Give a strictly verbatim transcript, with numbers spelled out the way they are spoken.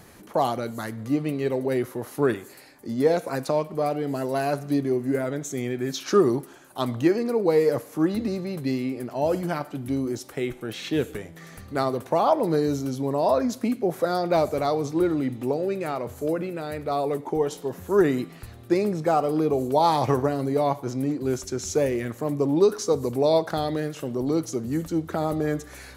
product by giving it away for free. Yes, I talked about it in my last video. If you haven't seen it, it's true. I'm giving it away, a free D V D, and all you have to do is pay for shipping. Now, the problem is, is when all these people found out that I was literally blowing out a forty-nine dollar course for free, things got a little wild around the office, needless to say. And from the looks of the blog comments, from the looks of YouTube comments,